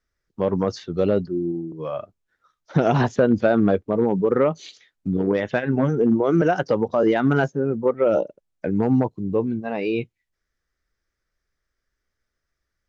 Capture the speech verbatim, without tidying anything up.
مرمط في بلد و احسن فاهم ما يتمرمط بره. وفاهم المهم المهم لا طب خلاص يا عم انا اسافر بره. المهم اكون ضامن ان انا ايه.